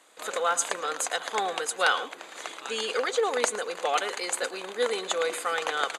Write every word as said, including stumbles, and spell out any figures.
for the last few months at home as well. The original reason that we bought it is that we really enjoy frying up